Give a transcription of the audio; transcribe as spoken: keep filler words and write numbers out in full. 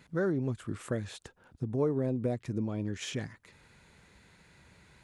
Very much refreshed, the boy ran back to the miner's shack.